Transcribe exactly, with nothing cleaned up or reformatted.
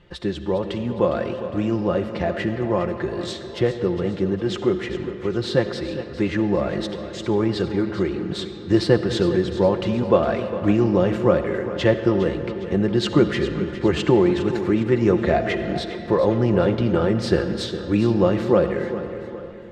This is brought to you by Real Life Captioned Eroticas. Check the link in the description for the sexy, visualized stories of your dreams. This episode is brought to you by Real Life Writer. Check the link in the description for stories with free video captions for only ninety-nine cents. Real Life Writer.